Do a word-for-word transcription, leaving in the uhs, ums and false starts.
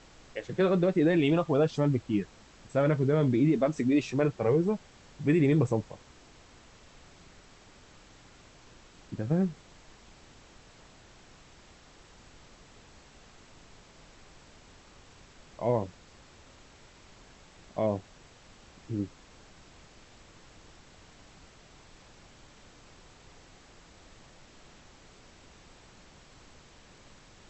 عشان كده لغايه دلوقتي ايديا اليمين اقوى من ايديا الشمال بكتير، بسبب انا كنت دايما بايدي بمسك بايدي الشمال الترابيزه، بايدي اليمين بصنفر. انت فاهم؟ اه. اه. مم.